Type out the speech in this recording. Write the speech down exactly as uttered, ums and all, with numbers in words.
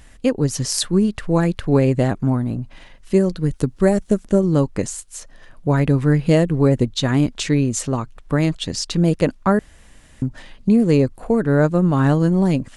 It was a sweet white way that morning, filled with the breath of the locusts, wide overhead where the giant trees locked branches to make an arch nearly a quarter of a mile in length.